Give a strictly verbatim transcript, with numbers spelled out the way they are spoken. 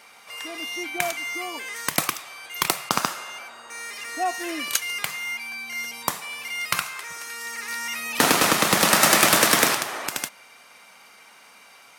Get machine guns, let's go. Copy.